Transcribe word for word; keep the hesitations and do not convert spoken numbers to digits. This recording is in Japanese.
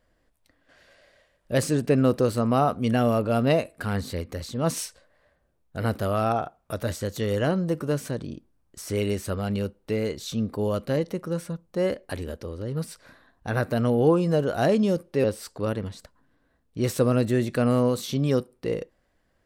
愛する天皇お父様、皆をあがめ感謝いたします。あなたは私たちを選んでくださり、聖霊様によって信仰を与えてくださってありがとうございます。あなたの大いなる愛によって救われました。イエス様の十字架の死によって